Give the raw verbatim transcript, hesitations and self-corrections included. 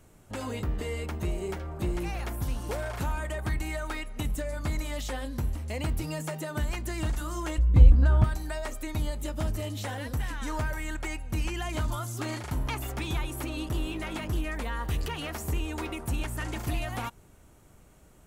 Do it big, big, big. Work hard every day with determination. Anything you set your mind to, you do it big. No underestimate your potential. You are a real big deal and you must win. S P I C E in your area. K F C with the taste and the flavor.